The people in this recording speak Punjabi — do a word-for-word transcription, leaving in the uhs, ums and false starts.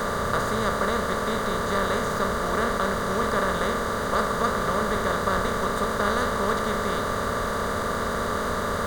ਅਸੀਂ ਆਪਣੇ ਵਿੱਤੀ ਟੀਚਿਆਂ ਲਈ ਸੰਪੂਰਨ ਅਨੁਕੂਲ ਕਰਨ ਲਈ ਵੱਖ ਵੱਖ ਲੋਨ ਵਿਕਲਪਾਂ ਦੀ ਉਤਸੁਕਤਾ ਨਾਲ ਖੋਜ ਕੀਤੀ।